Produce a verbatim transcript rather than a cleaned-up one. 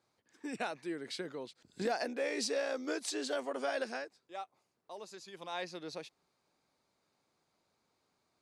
Ja, tuurlijk, sukkels. Ja, en deze mutsen zijn voor de veiligheid? Ja, alles is hier van ijzer, dus als je...